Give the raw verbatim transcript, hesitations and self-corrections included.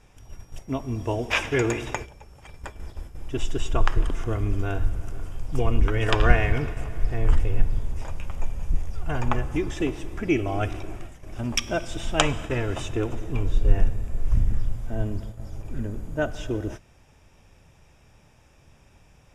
nut and bolt through it, just to stop it from uh, wandering around out here. And uh, you can see it's pretty light, and that's the same pair of Stiltons there, and you know that sort of